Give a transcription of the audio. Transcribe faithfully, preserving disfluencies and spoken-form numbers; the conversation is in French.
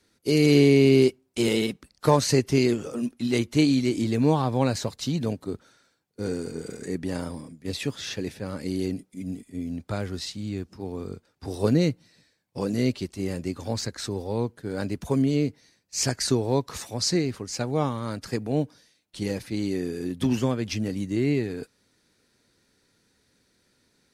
Et, et quand c'était, il a été, il est, il est mort avant la sortie, donc, euh, eh bien, bien sûr, j'allais faire un, et une, une, une page aussi pour pour René, René qui était un des grands saxo rock, un des premiers saxo rock français, il faut le savoir, hein, un très bon, qui a fait douze ans avec Johnny Hallyday.